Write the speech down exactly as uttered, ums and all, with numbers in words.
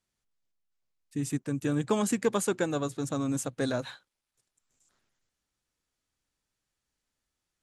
Sí, sí, te entiendo. ¿Y cómo sí? ¿Qué pasó que andabas pensando en esa pelada?